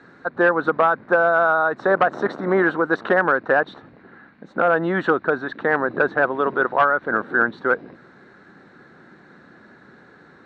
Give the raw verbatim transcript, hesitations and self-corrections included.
That there was about, uh, I'd say about sixty meters with this camera attached. It's not unusual because this camera does have a little bit of R F interference to it.